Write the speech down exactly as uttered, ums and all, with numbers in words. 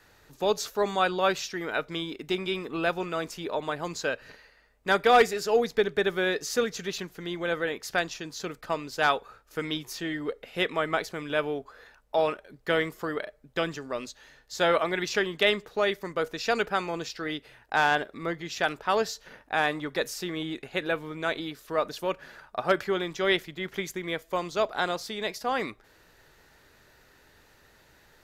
V O Ds from my live stream of me dinging level ninety on my hunter. Now guys, it's always been a bit of a silly tradition for me whenever an expansion sort of comes out for me to hit my maximum level on going through dungeon runs. So I'm going to be showing you gameplay from both the Shadowpan Monastery and Mogushan Palace, and you'll get to see me hit level ninety throughout this V O D. I hope you will enjoy. If you do, please leave me a thumbs up, and I'll see you next time.